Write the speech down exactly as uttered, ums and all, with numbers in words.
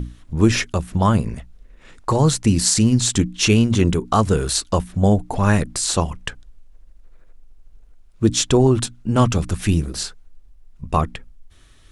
wish of mine, cause these scenes to change into others of more quiet sort, which told not of the fields, but